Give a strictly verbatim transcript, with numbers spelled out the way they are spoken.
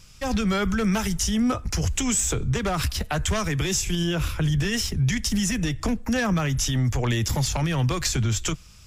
De meubles maritimes pour tous débarque à Thouars et Bressuire. L'idée d'utiliser des conteneurs maritimes pour les transformer en box de stock.